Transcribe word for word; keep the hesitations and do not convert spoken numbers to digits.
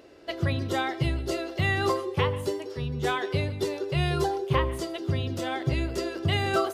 The cream jar, ooh, ooh, ooh. Cats in the cream jar, ooh, ooh, ooh. Cats in the cream jar, ooh, ooh, ooh.